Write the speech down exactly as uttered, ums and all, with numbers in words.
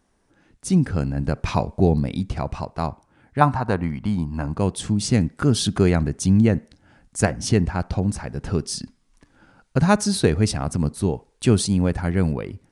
尽可能的跑过每一条跑道，让他的履历能够出现各式各样的经验，展现他通才的特质。而他之所以会想要这么做，就是因为他认为